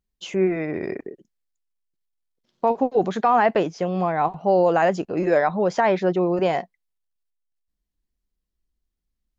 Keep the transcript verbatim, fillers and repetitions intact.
去，包括我不是刚来北京嘛，然后来了几个月，然后我下意识的就有点